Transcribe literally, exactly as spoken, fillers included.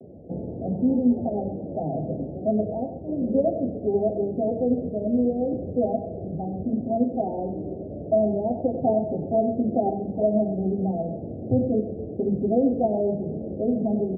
and heating cost thousand. And it actually building school is open January fifth, nineteen twenty-five, and the actual cost is forty-two thousand four hundred eighty-nine dollars, which is, in today's dollars, eight hundred